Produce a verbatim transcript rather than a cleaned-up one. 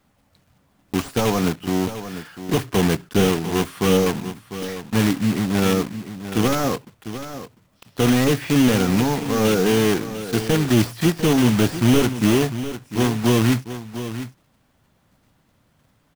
оставането в паметта, в, в, в нали, това, това то не е ефимерно, е съвсем действително безсмъртие в глави